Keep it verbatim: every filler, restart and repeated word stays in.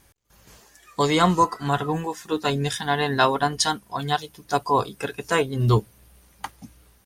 Odhiambok marbungu fruta indigenaren laborantzan oinarritutako ikerketa egin du.